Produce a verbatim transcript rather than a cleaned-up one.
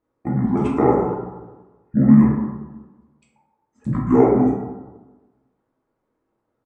ราชการรู้หรือยังคุณจะยาวเลย